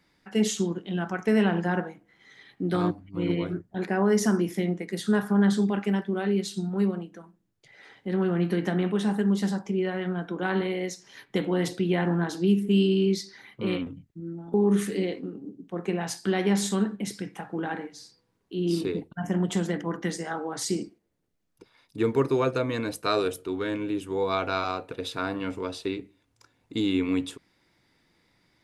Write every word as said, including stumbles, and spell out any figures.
parte sur, en la parte del Algarve, Ah, muy donde guay. al Cabo de San Vicente, que es una zona, es un parque natural y es muy bonito. Es muy bonito y también puedes hacer muchas actividades naturales, te puedes pillar unas bicis, eh, Mm, surf, eh, porque las playas son espectaculares y se sí. pueden hacer muchos deportes de agua, sí. Yo en Portugal también he estado, estuve en Lisboa ahora tres años o así, y muy chulo.